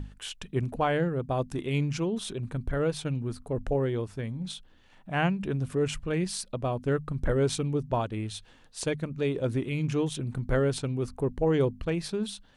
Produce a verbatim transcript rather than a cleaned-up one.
inquire about the angels in comparison with corporeal things, and, in the first place, about their comparison with bodies, secondly, of the angels in comparison with corporeal places,